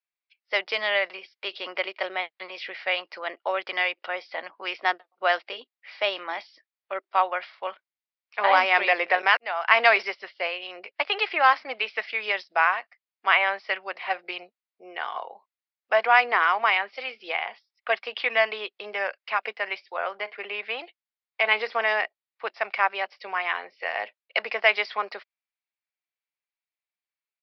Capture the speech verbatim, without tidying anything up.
So generally speaking, the little man is referring to an ordinary person who is not wealthy, famous, or powerful. Oh, I, I am the little man? No, I know it's just a saying. I think if you asked me this a few years back, my answer would have been no. But right now, my answer is yes, particularly in the capitalist world that we live in. And I just want to put some caveats to my answer, because I just want to